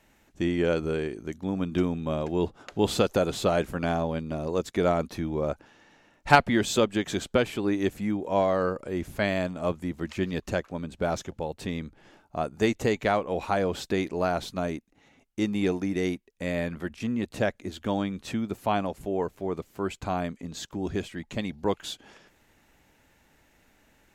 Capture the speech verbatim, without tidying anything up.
the uh, the the gloom and doom. Uh, we'll we'll set that aside for now, and uh, let's get on to uh, happier subjects, especially if you are a fan of the Virginia Tech women's basketball team. Uh, they take out Ohio State last night in the Elite Eight, and Virginia Tech is going to the Final Four for the first time in school history. Kenny Brooks